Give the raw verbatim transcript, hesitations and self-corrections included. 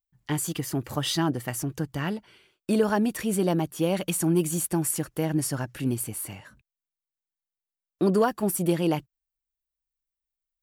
ainsi que son prochain de façon totale, il aura maîtrisé la matière et son existence sur Terre ne sera plus nécessaire. On doit considérer la